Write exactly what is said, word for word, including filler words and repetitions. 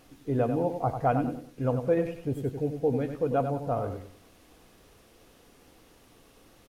et la mort à Cannes l'empêche de se compromettre davantage.